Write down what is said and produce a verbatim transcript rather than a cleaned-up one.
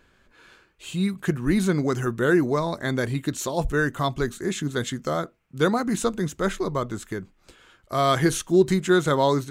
he could reason with her very well and that he could solve very complex issues. And she thought there might be something special about this kid. Uh, his school teachers have always